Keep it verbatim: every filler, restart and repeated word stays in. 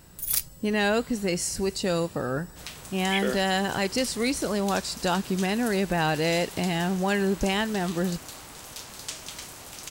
you know, because they switch over. And sure. uh, I just recently watched a documentary about it, and one of the band members